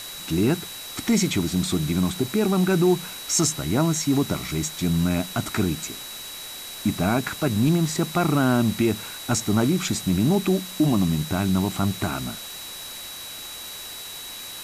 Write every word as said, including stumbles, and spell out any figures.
лет в тысяча восемьсот девяносто первом году состоялось его торжественное открытие. Итак, поднимемся по рампе, остановившись на минуту у монументального фонтана.